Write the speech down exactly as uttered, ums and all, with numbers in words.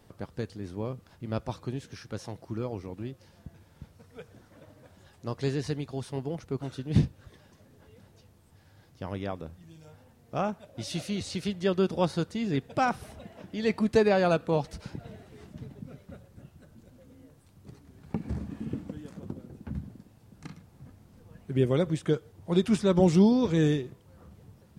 Perpète les oies. Il m'a pas reconnu parce que je suis passé en couleur aujourd'hui. Donc les essais micro sont bons, je peux continuer? Tiens, regarde. Ah, il suffit, il suffit de dire deux, trois sottises et paf, il écoutait derrière la porte. Eh bien voilà, puisque on est tous là, bonjour, et